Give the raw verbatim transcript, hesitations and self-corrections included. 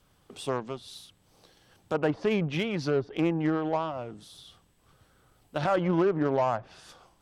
service, but they see Jesus in your lives, how you live your life,